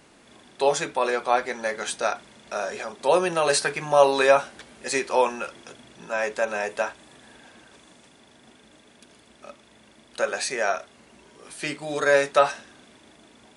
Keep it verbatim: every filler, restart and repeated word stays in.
tosi paljon kaikennäköistä äh, ihan toiminnallistakin mallia. Ja sit on näitä näitä äh, tällaisia figuureita,